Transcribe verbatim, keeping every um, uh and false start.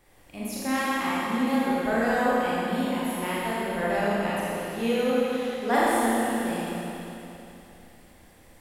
Instagram at Nina Roberto and me at Samantha Roberto. That's with a U. Let us know what you think.